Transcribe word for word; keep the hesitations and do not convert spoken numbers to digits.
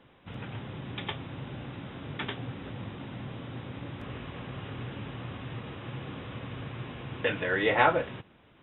And there you have it.